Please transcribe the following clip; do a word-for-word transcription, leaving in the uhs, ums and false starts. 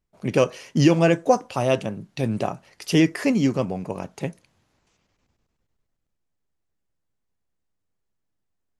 그러니까 이 영화를 꽉 봐야 된, 된다. 제일 큰 이유가 뭔 것 같아?